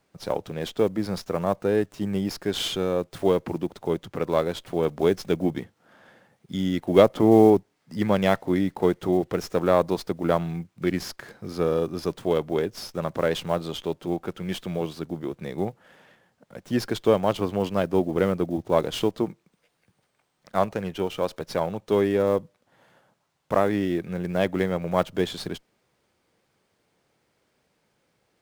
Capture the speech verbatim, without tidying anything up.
цялото нещо, а бизнес страната е ти не искаш а, твоя продукт, който предлагаш, твоя боец да губи. И когато има някой, който представлява доста голям риск за, за твоя боец да направиш матч, защото като нищо може да загуби от него, ти искаш този матч възможно най-дълго време да го отлагаш, защото Антони Джошуа специално, той а, прави, нали, най-големия му матч беше срещу